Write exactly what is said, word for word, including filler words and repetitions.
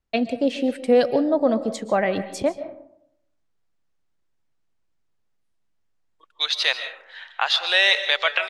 Bank থেকে shift হয়ে অন্য কোনো কিছু করার ইচ্ছে? কোশ্চেন। আসলে ব্যাপারটা